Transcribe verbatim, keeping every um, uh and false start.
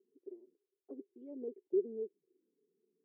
Oh, Sia makes giving his